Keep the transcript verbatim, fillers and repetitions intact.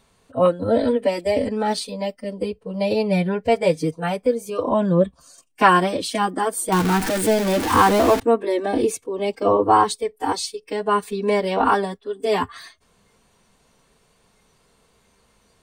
Onur îl vede în mașină când îi pune inelul pe deget. Mai târziu Onur, care și-a dat seama că Zeynep are o problemă, îi spune că o va aștepta și că va fi mereu alături de ea.